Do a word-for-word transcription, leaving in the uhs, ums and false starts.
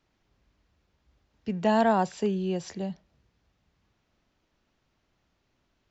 пидарасы если